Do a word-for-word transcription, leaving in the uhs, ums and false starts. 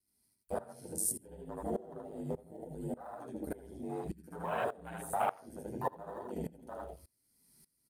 Перше засідання Верховної Ради України відкриває найстарший за віком народний депутат.